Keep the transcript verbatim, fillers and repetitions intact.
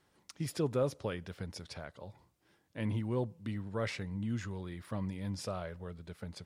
he still does play defensive tackle, and he will be rushing usually from the inside where the defensive